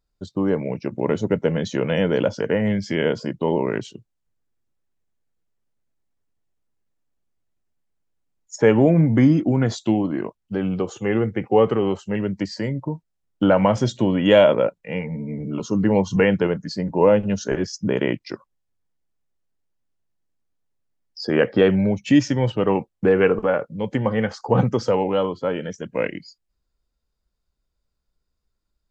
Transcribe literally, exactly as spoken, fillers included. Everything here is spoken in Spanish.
Estudia mucho, por eso que te mencioné de las herencias y todo eso. Según vi un estudio del dos mil veinticuatro mil veinticinco, la más estudiada en los últimos veinte veinticinco años es Derecho. Sí, aquí hay muchísimos, pero de verdad, no te imaginas cuántos abogados hay en este país.